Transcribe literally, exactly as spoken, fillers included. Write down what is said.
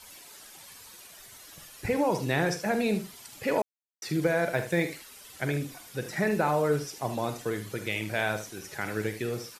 Paywall's nasty. I mean, paywall too bad. I think, I mean, the ten dollars a month for the Game Pass is kind of ridiculous.